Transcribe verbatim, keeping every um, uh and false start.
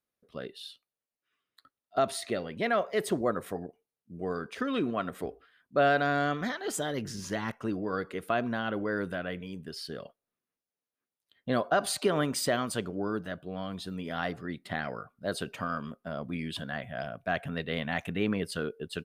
place. Upskilling. You know, it's a wonderful word, truly wonderful. But um, how does that exactly work if I'm not aware that I need the skill? You know, upskilling sounds like a word that belongs in the ivory tower. That's a term uh, we use in uh, back in the day in academia. It's a it's a